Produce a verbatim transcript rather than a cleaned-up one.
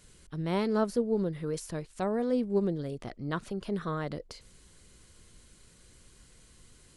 A man loves a woman who is so thoroughly womanly that nothing can hide it.